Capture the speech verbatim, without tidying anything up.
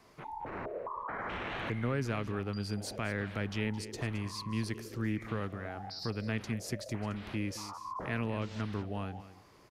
The noise algorithm is inspired by James Tenney's Music three program for the nineteen sixty-one piece Analog Number One.